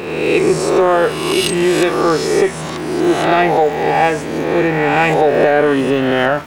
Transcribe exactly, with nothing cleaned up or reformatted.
you start use it for six nine volt. It has put in your nine volt batteries in there.